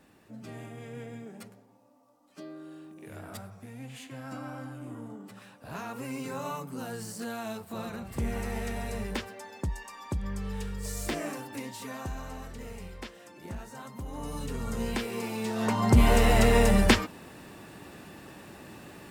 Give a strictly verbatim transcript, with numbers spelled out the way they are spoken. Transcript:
Я обещаю, а в ее глазах портрет всех печалей. Я забуду ее.